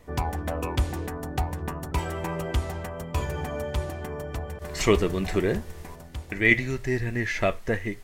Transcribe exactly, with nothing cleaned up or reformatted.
শ্রোতা বন্ধুরা, রেডিও তেহরানের সাপ্তাহিক